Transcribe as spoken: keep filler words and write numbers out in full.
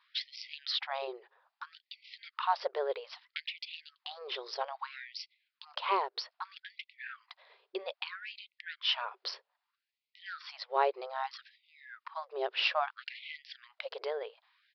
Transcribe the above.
to the same strain on the infinite possibilities of entertaining angels unawares, in cabs, on the underground, in the aerated bread shops. But Elsie's widening eyes of fear pulled me up short like a hansom in Piccadilly,